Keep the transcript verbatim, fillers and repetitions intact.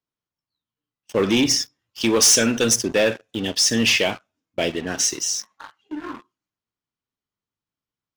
For this, he was sentenced to death in absentia by the Nazis.